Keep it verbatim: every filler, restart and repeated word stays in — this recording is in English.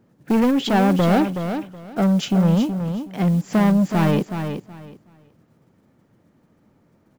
William Shellabear, Ng Chee Mei, and Som Syed.